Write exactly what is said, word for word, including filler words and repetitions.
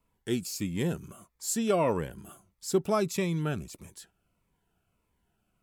H C M, C R M, Supply Chain Management.